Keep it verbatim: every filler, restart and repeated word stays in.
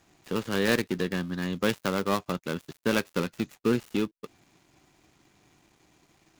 see osa järgi tegemine ei paista väga ahvatlev, sest selleks oleks üks bossi õpp